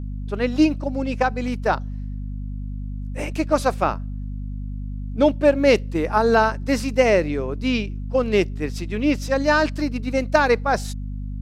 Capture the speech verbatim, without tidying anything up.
nell'incomunicabilità. E che cosa fa? Non permette al desiderio di connettersi, di unirsi agli altri, di diventare passivo.